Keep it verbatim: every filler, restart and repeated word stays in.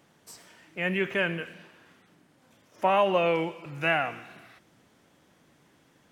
and you can follow them.